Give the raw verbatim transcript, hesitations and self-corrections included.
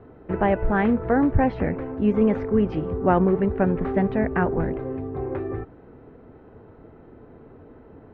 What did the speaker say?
by applying firm pressure using a squeegee while moving from the center outward.